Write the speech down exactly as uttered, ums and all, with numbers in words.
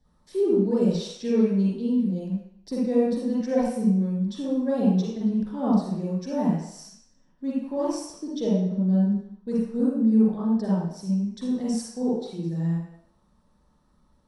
Few wish during the evening to go to the dressing room to arrange any part of your dress. Request the gentleman with whom you are dancing to escort you there.